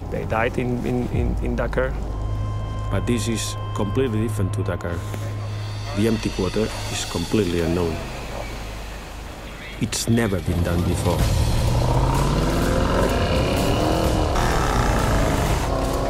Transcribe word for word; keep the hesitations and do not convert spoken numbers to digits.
They died in, in, in, in Dakar. But this is completely different to Dakar. The empty quarter is completely unknown. It's never been done before.